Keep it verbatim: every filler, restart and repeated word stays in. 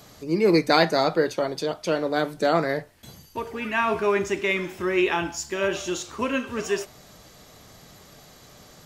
You nearly died to Upper trying to trying to laugh down her. But we now go into game three, and Scourge just couldn't resist.